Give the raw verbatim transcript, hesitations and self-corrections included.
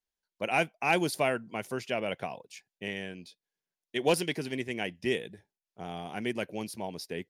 But I I was fired my first job out of college, and it wasn't because of anything I did. Uh, I made like one small mistake,